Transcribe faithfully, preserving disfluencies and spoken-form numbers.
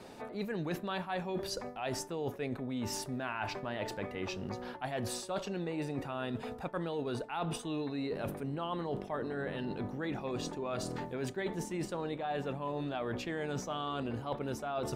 Even with my high hopes, I still think we smashed my expectations. I had such an amazing time. Peppermill was absolutely a phenomenal partner and a great host to us. It was great to see so many guys at home that were cheering us on and helping us out,